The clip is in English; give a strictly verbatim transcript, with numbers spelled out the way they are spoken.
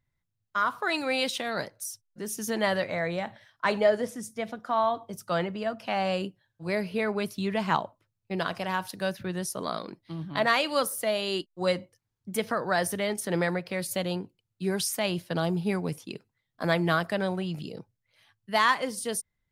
Offering reassurance. This is another area. I know this is difficult. It's going to be okay. We're here with you to help. You're not going to have to go through this alone. Mm-hmm. And I will say with different residents in a memory care setting, you're safe and I'm here with you and I'm not going to leave you. That is just